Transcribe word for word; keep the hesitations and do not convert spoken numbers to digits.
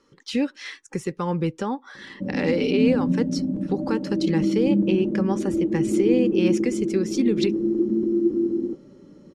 Est-ce que c'est pas embêtant? Heu et en fait, pourquoi toi tu l'as fait et comment ça s'est passé? Et est-ce que c'était aussi l'objec